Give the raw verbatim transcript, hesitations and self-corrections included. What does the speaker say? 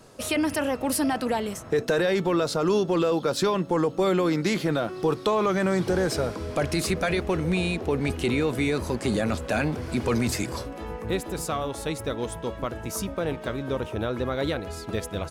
proteger nuestros recursos naturales. Estaré ahí por la salud, por la educación, por los pueblos indígenas, por todo lo que nos interesa. Participaré por mí, por mis queridos viejos que ya no están y por mis hijos. Este sábado seis de agosto participa en el Cabildo Regional de Magallanes, desde las